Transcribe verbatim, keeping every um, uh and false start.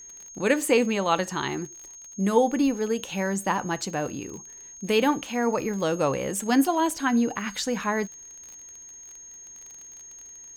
Would have saved me a lot of time. Nobody really cares that much about you. They don't care what your logo is. When's the last time you actually hired?